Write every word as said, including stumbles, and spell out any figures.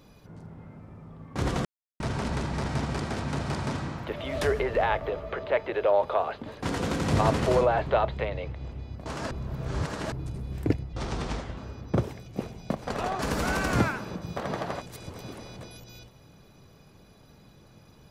Diffuser is active, protected at all costs. Op four last stop standing.